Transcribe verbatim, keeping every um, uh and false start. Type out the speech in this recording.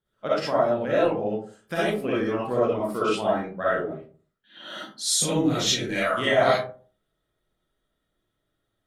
a trial available. Thankfully, they don't throw them on first line right away. So much in there. Yeah.